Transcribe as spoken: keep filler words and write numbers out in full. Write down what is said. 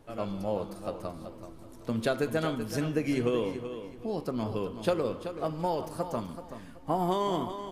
सब मौत खत्म। तुम चाहते थे ना जिंदगी हो, मौत न हो, चलो अब मौत खत्म। हाँ हाँ